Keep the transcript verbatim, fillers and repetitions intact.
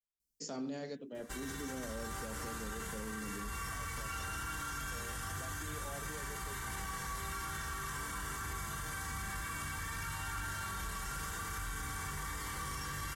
सामने आ गया तो मैं पूछ लूँगा और क्या क्या जरूरत पड़ेगी मुझे। अच्छा अच्छा। तो बाकी और भी अगर कोई